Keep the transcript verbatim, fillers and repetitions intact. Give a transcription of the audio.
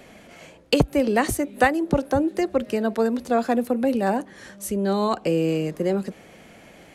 este enlace tan importante porque no podemos trabajar en forma aislada, sino eh, tenemos que